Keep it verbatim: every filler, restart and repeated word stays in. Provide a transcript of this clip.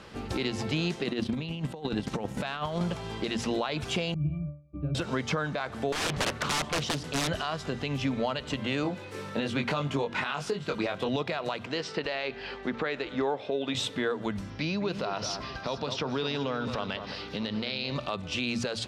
It is deep, it is meaningful, it is profound, it is life-changing. It doesn't return back void, but accomplishes in us the things you want it to do. And as we come to a passage that we have to look at like this today, we pray that your Holy Spirit would be with us, help us to really learn from it. In the name of Jesus,